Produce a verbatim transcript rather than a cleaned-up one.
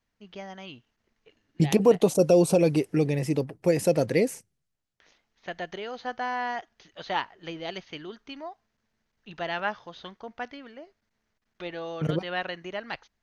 y quedan ahí. ¿Y La, qué la- puerto SATA usa lo que, lo que necesito? ¿Puede SATA tres? SATA tres o SATA... O sea, la ideal es el último y para abajo son compatibles, pero ¿Me, no pa- te va a rendir al max.